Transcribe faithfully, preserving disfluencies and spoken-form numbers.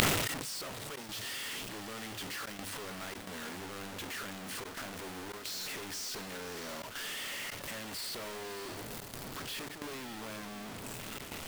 something. You're learning to train for a nightmare. You're learning to train for kind of a worst-case scenario. And so, particularly when